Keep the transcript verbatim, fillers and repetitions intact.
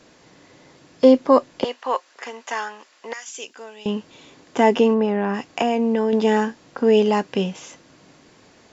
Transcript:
Epok-epok kentang, nasi goreng, daging merah and Nyonya kuih lapis.